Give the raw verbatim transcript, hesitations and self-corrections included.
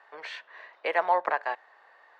Era molt precari.